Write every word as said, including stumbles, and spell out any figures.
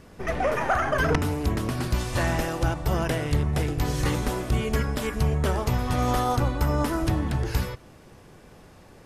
แต่ว่าพอได้เป็นสิ่งที่นิดคิดต่อ